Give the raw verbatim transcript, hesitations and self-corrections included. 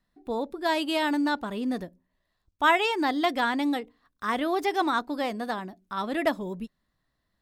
Pop ഗായികയാണെന്നാ പറയുന്നത്. പഴയ നല്ല ഗാനങ്ങൾ അരോചകമാക്കുക എന്നതാണ് അവരുടെ ഹോബി.